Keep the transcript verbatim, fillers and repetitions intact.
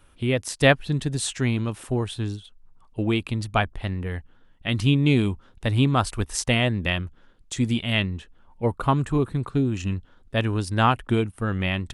He had stepped into the stream of forces awakened by Pender, and he knew that he must withstand them to the end, or come to a conclusion that it was not good for a man to